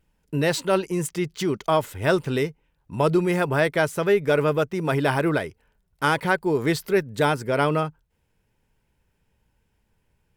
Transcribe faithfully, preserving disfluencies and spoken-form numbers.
national institute of हेल्थले मधुमेह भएका सबै गर्भवती महिलाहरूलाई आँखाको विस्तृत जाँच गराउन